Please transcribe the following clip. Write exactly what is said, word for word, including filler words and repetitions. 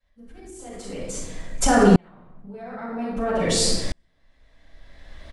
The prince said to it, "Tell me now, where are my brothers?"